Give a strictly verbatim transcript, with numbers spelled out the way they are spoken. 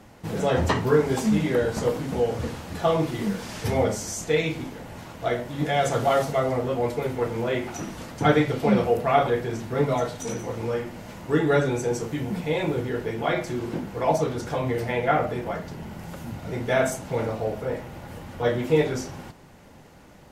It's like to bring this here so people come here and want to stay here. Like you ask, like, why would somebody want to live on twenty-fourth and Lake? I think the point of the whole project is to bring the arts to twenty-fourth and Lake, bring residents in so people can live here if they'd like to, but also just come here and hang out if they'd like to. I think that's the point of the whole thing. Like we can't just